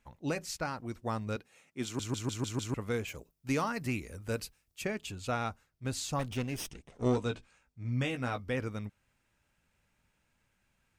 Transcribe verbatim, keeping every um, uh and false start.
Let's start with one that is controversial. The idea that churches are misogynistic or that men are better than